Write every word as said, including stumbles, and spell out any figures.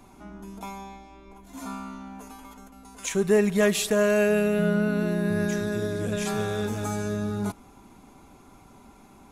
چو دل گشتم